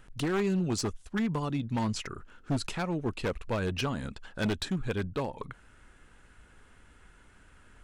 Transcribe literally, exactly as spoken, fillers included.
Geryon was a three-bodied monster whose cattle were kept by a giant and a two-headed dog.